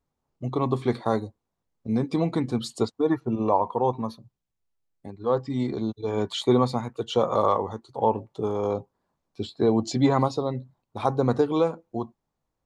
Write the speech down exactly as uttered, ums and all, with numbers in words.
ممكن اضيف لك حاجه، ان انت ممكن تستثمري في العقارات مثلا. يعني دلوقتي ال- تشتري مثلا حته شقه او حته ارض، آه، تشتري وتسيبيها مثلا لحد ما تغلى